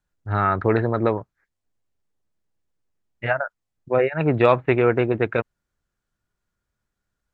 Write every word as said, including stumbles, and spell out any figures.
हाँ थोड़ी सी मतलब यार, वही है ना कि जॉब सिक्योरिटी के चक्कर